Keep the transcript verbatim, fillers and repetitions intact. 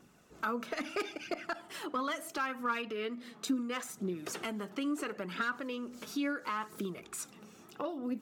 Okay. Well, let's dive right in to Nest news and the things that have been happening here at Phoenix. Oh, we